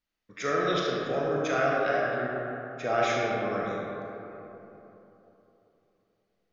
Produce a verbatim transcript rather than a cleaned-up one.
Journalist and former child actor Joshua Murray.